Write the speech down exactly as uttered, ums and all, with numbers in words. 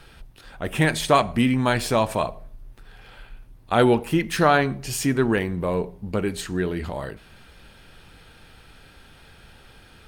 I can't stop beating myself up. I will keep trying to see the rainbow, but it's really hard.